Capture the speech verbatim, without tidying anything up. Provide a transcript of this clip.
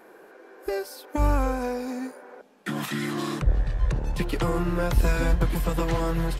This right. Take your own method, looking for the one who's